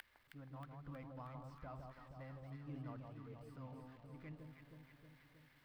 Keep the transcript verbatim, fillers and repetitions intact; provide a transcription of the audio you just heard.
you're not into advanced stuff, then you'll not need it. So you can